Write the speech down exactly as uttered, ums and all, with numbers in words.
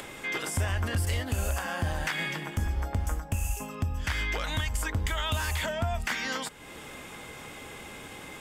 with the sadness in her eye. What makes a girl like her feel